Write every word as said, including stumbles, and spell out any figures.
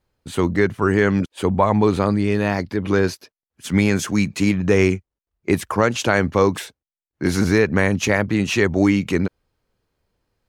So good for him. So Bombo's on the inactive list. It's me and Sweet Tea today. It's crunch time, folks. This is it, man. Championship week. And